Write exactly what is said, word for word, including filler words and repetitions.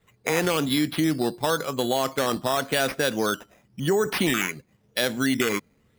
and on YouTube. We're part of the Locked On Podcast Network, your team every day.